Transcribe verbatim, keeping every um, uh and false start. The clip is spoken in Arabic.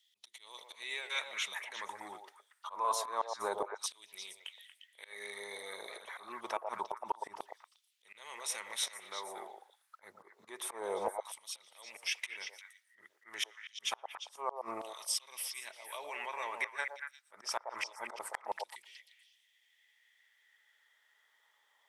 هي مش محتاجة مجهود، خلاص هي واحد زائد واحد يساوي اتنين. آه، الحلول بتاعتها بتكون بسيطة. إنما مثلا مثلا لو جيت في موقف مثلا أو مشكلة مش مش عارف أصلاً أتصرف فيها أو أول مرة أواجهها، فدي ساعتها مش محتاجة تفكير منطقي.